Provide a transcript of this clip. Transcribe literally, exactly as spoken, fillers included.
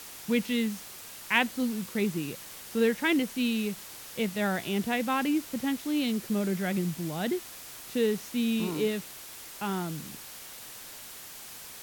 which is absolutely crazy. So they're trying to see if there are antibodies potentially in Komodo dragon blood to see mm. if um,